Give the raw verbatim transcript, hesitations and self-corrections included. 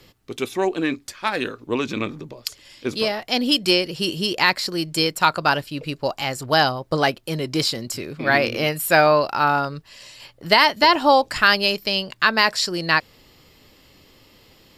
But to throw an entire religion under the bus is yeah, bad. And he did. He he actually did talk about a few people as well, but like in addition to, right? Mm-hmm. And so um, that that whole Kanye thing, I'm actually not